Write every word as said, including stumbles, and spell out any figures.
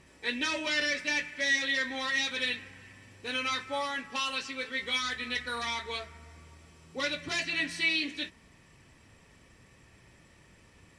And nowhere is that failure more evident than in our foreign policy with regard to Nicaragua, where the President seems to